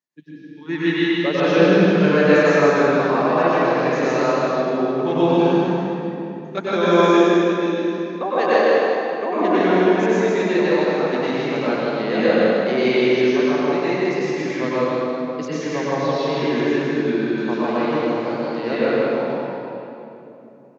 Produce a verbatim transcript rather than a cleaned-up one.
Oui, oui, bah, je je vais mettre ça dans le travail, je vais mettre ça au boulot. Exactement, c'est non mais non mais le le c'est que tu es en train de décrire ta vie idéale et je me demandais est-ce que tu vas est-ce que tu vas mentionner le fait de travailler dans ta vie idéale?